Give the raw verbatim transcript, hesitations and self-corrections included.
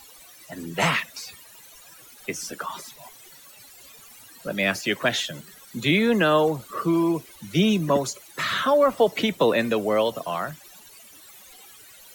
And that is the gospel. Let me ask you a question. Do you know who the most powerful people in the world are?